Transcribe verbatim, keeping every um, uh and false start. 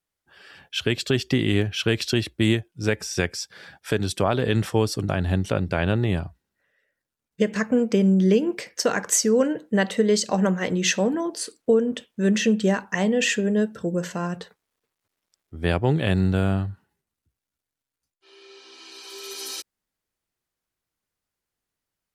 de B sechsundsechzig findest du alle Infos und einen Händler in deiner Nähe. Wir packen den Link zur Aktion natürlich auch nochmal in die Shownotes und wünschen dir eine schöne Probefahrt. Werbung Ende.